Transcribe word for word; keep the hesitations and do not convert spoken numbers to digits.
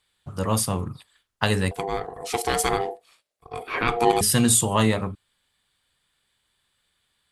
الدراسة وحاجة زي كده. طبعا شفت مثلا حاجات تانية. السن الصغير